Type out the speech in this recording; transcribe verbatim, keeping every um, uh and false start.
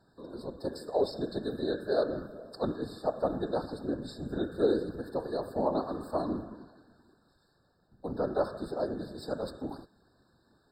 so Textausschnitte gewählt werden. Und ich habe dann gedacht, das ist mir ein bisschen willkürlich, ich möchte doch eher vorne anfangen. Und dann dachte ich, eigentlich ist ja das Buch